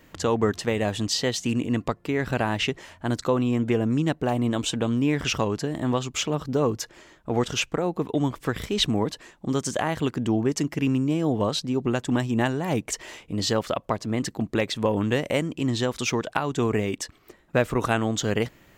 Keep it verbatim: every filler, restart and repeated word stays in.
oktober tweeduizend zestien in een parkeergarage aan het Koningin Wilhelminaplein in Amsterdam neergeschoten en was op slag dood. Er wordt gesproken om een vergismoord, omdat het eigenlijke doelwit een crimineel was die op Latumahina lijkt, in eenzelfde appartementencomplex woonde en in eenzelfde soort auto reed. Wij vroegen aan onze recht...